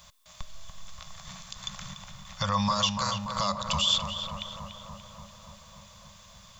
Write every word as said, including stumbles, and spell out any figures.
Ромашка кактус.